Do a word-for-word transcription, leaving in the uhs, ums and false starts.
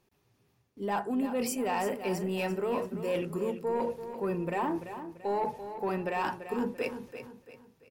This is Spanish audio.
La universidad es miembro del Grupo Coimbra o Coimbra Gruppe.